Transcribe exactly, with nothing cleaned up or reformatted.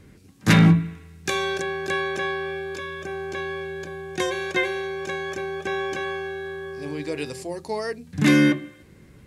And then we go to the four chord.